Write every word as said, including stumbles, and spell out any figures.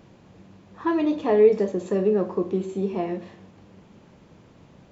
how many calories does a serving of Kopi C have